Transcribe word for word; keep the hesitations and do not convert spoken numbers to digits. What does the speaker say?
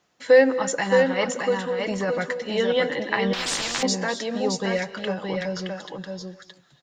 Film aus einer Reizkultur dieser Bakterien in einem Bioreaktor untersucht.